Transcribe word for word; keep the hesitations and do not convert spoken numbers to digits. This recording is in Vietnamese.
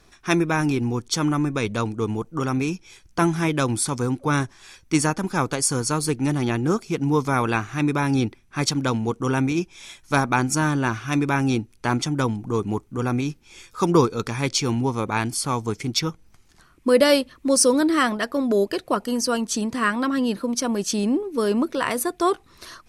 hai mươi ba nghìn một trăm năm mươi bảy đồng đổi một đô la Mỹ, tăng hai đồng so với hôm qua. Tỷ giá tham khảo tại Sở Giao dịch Ngân hàng Nhà nước hiện mua vào là hai mươi ba nghìn hai trăm đồng một đô la Mỹ và bán ra là hai mươi ba nghìn tám trăm đồng đổi một đô la Mỹ, không đổi ở cả hai chiều mua và bán so với phiên trước. Mới đây, một số ngân hàng đã công bố kết quả kinh doanh chín tháng năm hai nghìn không trăm mười chín với mức lãi rất tốt.